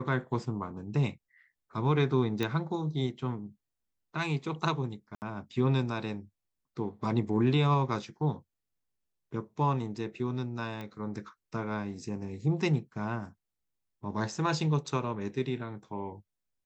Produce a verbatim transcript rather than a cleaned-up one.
갈 곳은 많은데 아무래도 이제 한국이 좀 땅이 좁다 보니까 비 오는 날엔 또 많이 몰려가지고 몇 번 이제 비 오는 날 그런 데 갔다가 이제는 힘드니까 어, 말씀하신 것처럼 애들이랑 더